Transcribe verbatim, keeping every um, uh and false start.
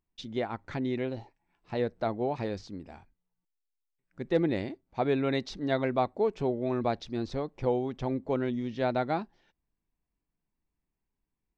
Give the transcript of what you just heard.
식의 악한 일을 하였다고 하였습니다. 그 때문에 바벨론의 침략을 받고 조공을 바치면서 겨우 정권을 유지하다가